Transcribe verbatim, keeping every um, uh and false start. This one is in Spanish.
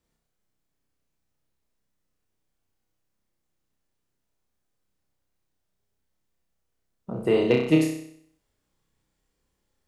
The electric